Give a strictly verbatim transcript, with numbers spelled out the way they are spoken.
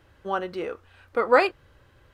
want to do. But right